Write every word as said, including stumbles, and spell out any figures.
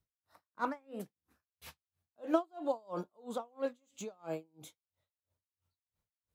I mean, another one who's only just joined